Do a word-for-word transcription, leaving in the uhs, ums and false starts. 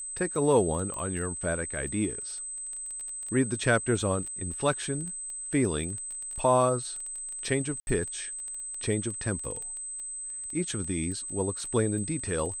take a low one on your emphatic ideas. Read the chapters on inflection, feeling, pause, change of pitch, change of tempo. Each of these will explain in detail